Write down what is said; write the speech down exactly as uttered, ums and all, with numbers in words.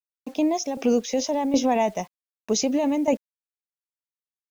màquines la producció serà més barata, possiblement d'aquí